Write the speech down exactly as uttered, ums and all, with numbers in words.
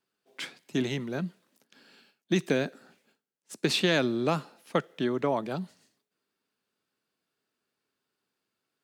till himlen. Lite speciella fyrtio dagar.